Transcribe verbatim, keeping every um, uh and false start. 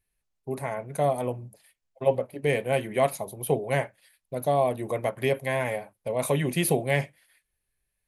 ภูฏานก็อารมณ์อารมณ์แบบทิเบตนะอยู่ยอดเขาสูงๆอ่ะแล้วก็อยู่กันแบบเรียบง่ายอ่ะแต่ว่าเขาอยู่ที่สูงไง